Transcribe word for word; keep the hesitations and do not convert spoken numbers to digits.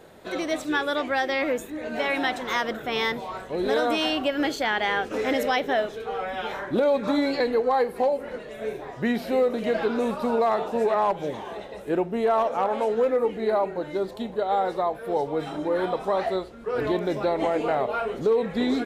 To do this for my little brother, who's very much an avid fan. Oh, yeah? Little D, give him a shout out, and his wife Hope. Little D and your wife Hope, be sure to get the new Two Line Crew album. It'll be out. I don't know when it'll be out, but just keep your eyes out for it. We're, we're in the process of getting it done right now. Little D,